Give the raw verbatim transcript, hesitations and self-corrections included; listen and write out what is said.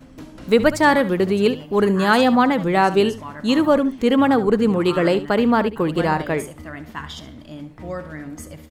விபச்சார விடுதியில் ஒரு நியாயமான விழாவில் இருவரும் திருமண உறுதிமொழிகளை பரிமாறிக் கொள்கிறார்கள்.